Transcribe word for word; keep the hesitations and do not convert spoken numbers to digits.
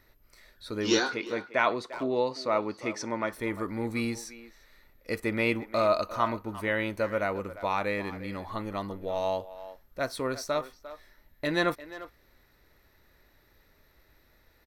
So they yeah. would take, like, that was cool. So I would take some of my favorite movies. If they made uh, a comic book variant of it, I would have bought it and, you know, hung it on the wall, that sort of stuff. And then, of